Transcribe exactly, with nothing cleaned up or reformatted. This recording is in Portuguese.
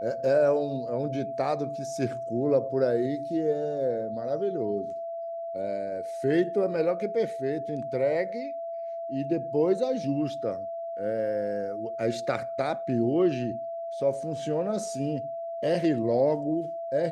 É, é um, é um ditado que circula por aí que é maravilhoso. É, feito é melhor que perfeito. Entregue e depois ajusta. É, o- a startup hoje só funciona assim. Erre logo,